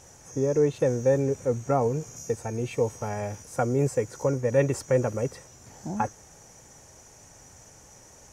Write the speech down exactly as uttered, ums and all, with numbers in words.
Yellowish and then uh, brown. It's an issue of uh, some insects called the Lendispender mite. Mm-hmm.